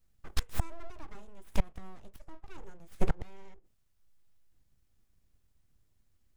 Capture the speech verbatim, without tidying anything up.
たくさん飲めればいいんですけれど、いちごくらいなんですけどね。